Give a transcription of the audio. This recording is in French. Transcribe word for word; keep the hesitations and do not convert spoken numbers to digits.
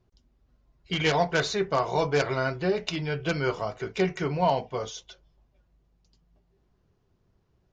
Il est remplacé par Robert Lindais qui ne demeura que quelques mois en poste.